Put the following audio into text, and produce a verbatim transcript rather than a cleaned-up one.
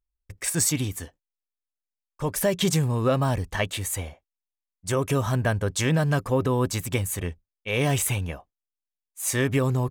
X シリーズ。国際基準を上回る耐久性、状況判断と柔軟な行動を実現する エーアイ 制御。数秒の